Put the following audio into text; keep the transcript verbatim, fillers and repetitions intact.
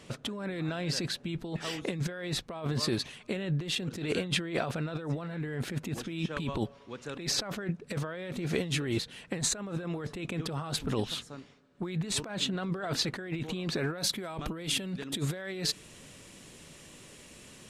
of two hundred ninety-six people in various provinces, in addition to the injury of another one hundred fifty-three people. They suffered a variety of injuries, and some of them were taken to hospitals. We dispatched a number of security teams and rescue operation to various